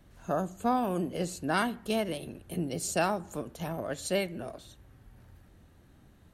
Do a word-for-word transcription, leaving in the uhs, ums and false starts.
Her phone is not getting any cell phone tower signals.